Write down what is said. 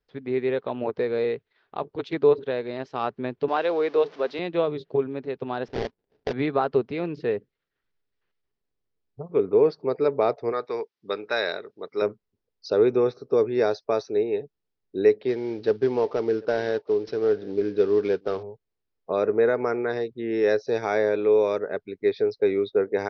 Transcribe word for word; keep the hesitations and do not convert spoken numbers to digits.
फिर धीरे धीरे कम होते गए। अब कुछ ही दोस्त रह गए हैं साथ में। तुम्हारे वही दोस्त बचे हैं जो अब स्कूल में थे तुम्हारे साथ? अभी बात होती है उनसे? बिल्कुल दोस्त मतलब बात होना तो बनता है यार, मतलब सभी दोस्त तो अभी आसपास नहीं है, लेकिन जब भी मौका मिलता है तो उनसे मैं मिल जरूर लेता हूँ। और मेरा मानना है कि ऐसे हाय हेलो और एप्लीकेशंस का यूज करके